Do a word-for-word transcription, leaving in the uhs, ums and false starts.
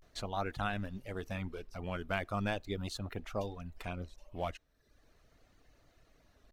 It's a lot of time and everything, but I wanted back on that to give me some control and kind of watch